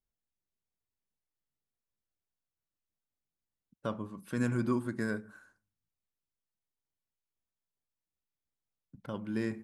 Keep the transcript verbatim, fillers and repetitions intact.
طب فين الهدوء في كده؟ طب ليه؟